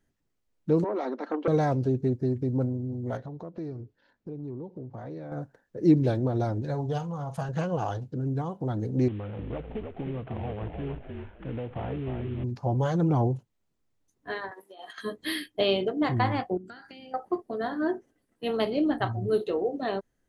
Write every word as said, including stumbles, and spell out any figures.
Nếu nói lại người ta không cho làm thì thì thì thì mình lại không có tiền, nên nhiều lúc cũng phải ờ, im lặng mà làm chứ đâu dám ờ, phản kháng lại, cho nên đó cũng là những điều mà góc khuất của xã hội chứ đâu phải thoải mái lắm đâu. À dạ. Thì đúng là cái Ừ. nào cũng có cái góc khuất của nó hết, nhưng mà nếu mà gặp một người chủ mà